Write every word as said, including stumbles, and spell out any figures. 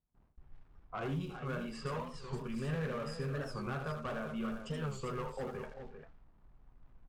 Ahí realizó su primera grabación de la sonata para violonchelo solo Op.